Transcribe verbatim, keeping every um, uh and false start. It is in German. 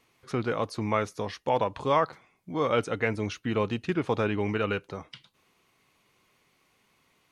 wechselte er zu Meister Sparta Prag, wo er als Ergänzungsspieler die Titelverteidigung miterlebte.